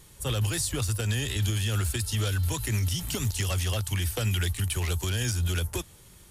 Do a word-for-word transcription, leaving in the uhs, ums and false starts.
La Bressuire cette année et devient le festival Bokken Geek qui ravira tous les fans de la culture japonaise et de la pop